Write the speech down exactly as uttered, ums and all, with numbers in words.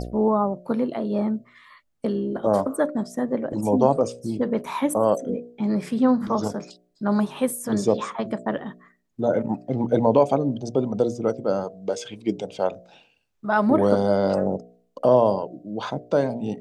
الأسبوع وكل الأيام. الأطفال اه ذات نفسها دلوقتي الموضوع بقى مش فيه. بتحس اه إن في يوم فاصل، بالظبط. إن هم يحسوا إن في بالظبط. حاجة فارقة. لا الم- الم- الموضوع فعلا بالنسبه للمدارس دلوقتي بقى بقى سخيف جدا فعلا. بقى و مرهق. اه وحتى يعني